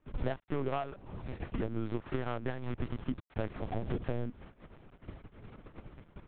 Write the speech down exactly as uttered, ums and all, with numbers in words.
Merci au Graal qui va nous offrir un dernier petit clip avec son compte de scène.